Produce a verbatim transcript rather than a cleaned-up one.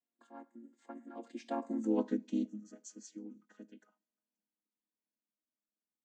geraten, fanden auch die starken Worte gegen Sezession Kritiker.